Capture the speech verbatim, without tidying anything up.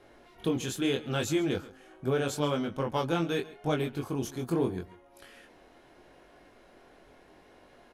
в том числе на землях, говоря словами пропаганды, политых русской кровью.